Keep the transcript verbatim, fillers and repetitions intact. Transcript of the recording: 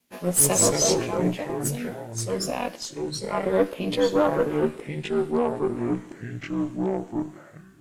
with several contracts. So sad. Robert Painter Robert Painter Robert Painter Robert